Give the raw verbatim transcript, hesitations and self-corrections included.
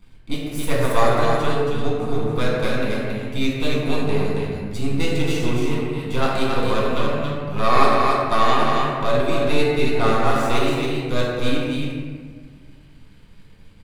एक सहवागा जो मुख ऊपर करने कीर्तन होंदे जिंदे च शोषे जा एक वर्णन राग तान पल्लवी ते ताना सही तरतीब